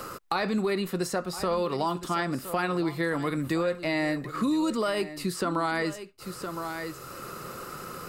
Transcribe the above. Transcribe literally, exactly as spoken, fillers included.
I've been waiting for this episode a long time, and finally we're here, and we're going to do it. And who would like to summarize? To summarize.